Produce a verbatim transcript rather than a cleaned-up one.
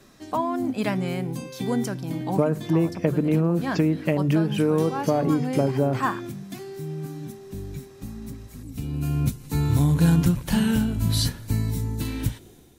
번이라는 기본적인 어휘부터 접근을 해보면 어떤 줄과 상황을 다